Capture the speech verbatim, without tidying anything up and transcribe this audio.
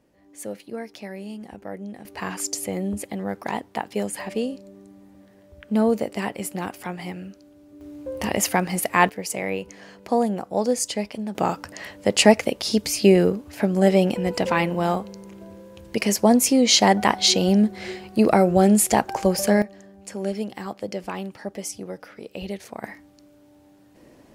So if you are carrying a burden of past sins and regret that feels heavy, know that that is not from him. That is from his adversary, pulling the oldest trick in the book, the trick that keeps you from living in the divine will. Because once you shed that shame, you are one step closer to living out the divine purpose you were created for.